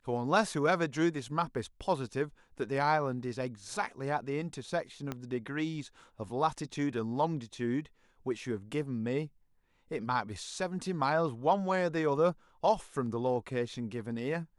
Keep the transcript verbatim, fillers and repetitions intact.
So unless whoever drew this map is positive that the island is exactly at the intersection of the degrees of latitude and longitude which you have given me, it might be seventy miles one way or the other off from the location given here.